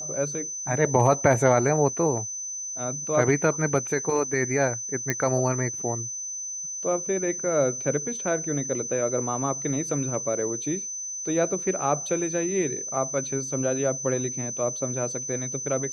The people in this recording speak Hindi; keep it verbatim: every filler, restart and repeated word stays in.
आप ऐसे। अरे बहुत पैसे वाले हैं वो तो। आ, तो आप तभी तो अपने बच्चे को दे दिया इतनी कम उम्र में एक फोन। तो आप फिर एक थेरेपिस्ट हायर क्यों नहीं कर लेते? अगर मामा आपके नहीं समझा पा रहे वो चीज़, तो या तो फिर आप चले जाइए, आप अच्छे से समझा दीजिए, आप पढ़े लिखे हैं तो आप समझा सकते हैं, नहीं तो फिर आप एक